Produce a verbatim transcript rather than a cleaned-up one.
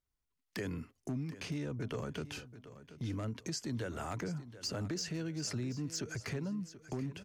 Denn Umkehr bedeutet, jemand ist in der Lage, sein bisheriges Leben zu erkennen und